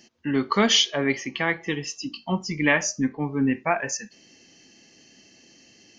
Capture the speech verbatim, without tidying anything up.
Le Koch avec ses caractéristiques anti-glace ne convenait pas à cette eau.